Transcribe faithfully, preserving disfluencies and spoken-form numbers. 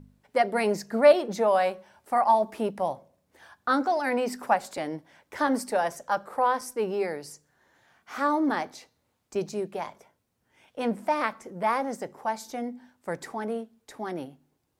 that brings great joy for all people. Uncle Ernie's question comes to us across the years. How much did you get? In fact, that is a question for twenty twenty.